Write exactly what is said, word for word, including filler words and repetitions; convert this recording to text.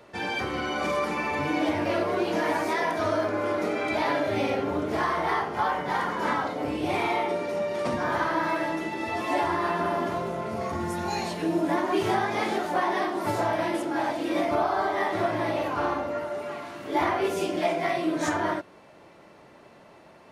La bicicleta y una